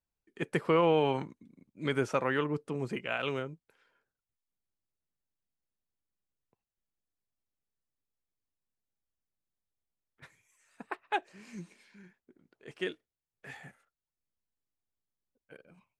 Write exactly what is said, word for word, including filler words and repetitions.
Este juego me desarrolló el gusto musical, weón. Es que,